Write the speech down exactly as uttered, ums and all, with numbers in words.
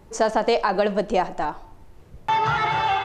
સાથે આગળ વધ્યા હતા।